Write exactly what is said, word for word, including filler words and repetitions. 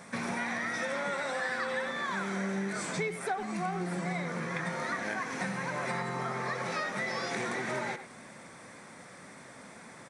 She's so close in.